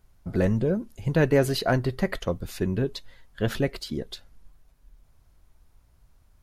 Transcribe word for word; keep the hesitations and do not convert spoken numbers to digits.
Blende, hinter der sich ein Detektor befindet, reflektiert.